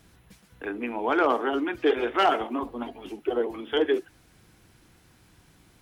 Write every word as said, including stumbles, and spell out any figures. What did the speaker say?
el mismo valor. Realmente es raro, ¿no?, que una consultora de Buenos Aires